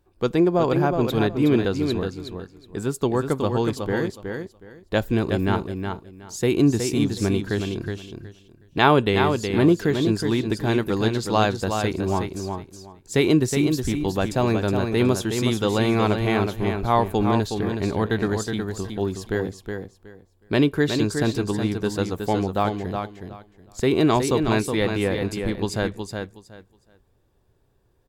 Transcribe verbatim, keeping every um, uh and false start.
But think about but what think happens about what when, happens a when a demon does his work. Is this the work this of the, the work Holy, of the Spirit? Holy Spirit? Definitely, Definitely not. not. Satan deceives, Satan many, deceives Christians. many Christians. Nowadays, Nowadays many, Christians many Christians lead the kind of religious lives that Satan wants. wants. Satan deceives, Satan deceives people by telling by them telling that they must receive the laying on of hands from a powerful minister in order to receive the Holy Spirit. Many Christians tend to believe this as a formal doctrine. Satan also plants the idea into people's heads